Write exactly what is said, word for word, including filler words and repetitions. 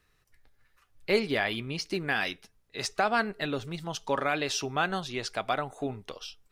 Ella y Misty Knight estaban en los mismos corrales humanos y escaparon juntos.